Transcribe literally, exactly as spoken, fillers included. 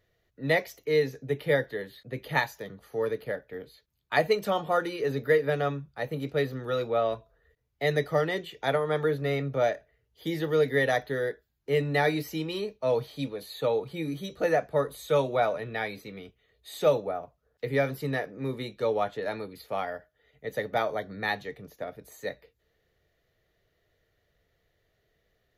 Next is the characters, the casting for the characters. I think Tom Hardy is a great Venom. I think he plays him really well. And the Carnage, I don't remember his name, but he's a really great actor. In Now You See Me, oh, he was so, he, he played that part so well in Now You See Me. So well. If you haven't seen that movie, go watch it. That movie's fire. It's like about like magic and stuff. It's sick.